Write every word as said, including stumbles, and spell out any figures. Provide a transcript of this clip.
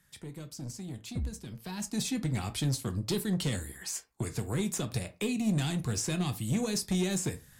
Pickups and see your cheapest and fastest shipping options from different carriers with rates up to eighty-nine percent off U S P S and